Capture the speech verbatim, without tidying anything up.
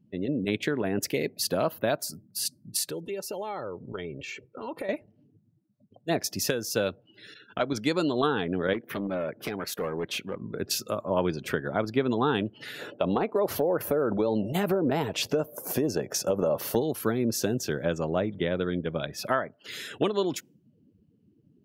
opinion, nature, landscape stuff, that's st still D S L R range. Okay. Next, he says, uh, I was given the line, right, from the camera store, which it's uh, always a trigger. I was given the line, the Micro Four Third will never match the physics of the full frame sensor as a light gathering device. All right. One of the little